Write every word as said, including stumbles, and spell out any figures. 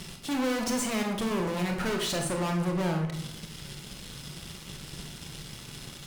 He waved his hand gaily and approached us along the road.